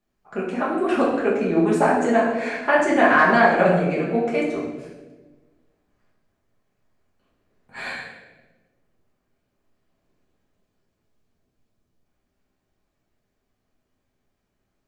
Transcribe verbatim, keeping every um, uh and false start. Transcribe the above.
그렇게 함부로 그렇게 욕을 하지는, 하지는 않아. 이런 얘기를 꼭 해줘.